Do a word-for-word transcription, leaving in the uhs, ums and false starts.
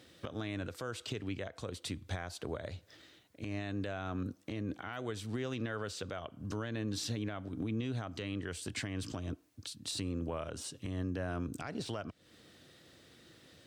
Atlanta, the first kid we got close to passed away. And um, and I was really nervous about Brennan's, you know, we knew how dangerous the transplant scene was. And um, I just let